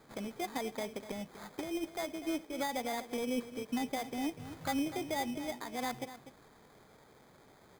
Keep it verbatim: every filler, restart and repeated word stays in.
नीचे खाली कर सकते हैं। प्ले लिस्ट आ जाएगी। इसके बाद अगर आप प्ले लिस्ट देखना चाहते हैं कम्युनिटी टैब भी अगर आप